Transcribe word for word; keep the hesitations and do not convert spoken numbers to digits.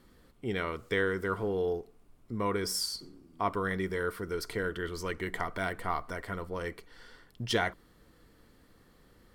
you know, their their whole modus operandi there for those characters was like good cop, bad cop, that kind of like Jack